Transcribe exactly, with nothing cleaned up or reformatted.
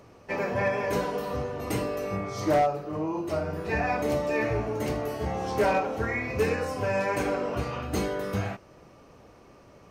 She's gotta go find Captain Duke. She's gotta free this man.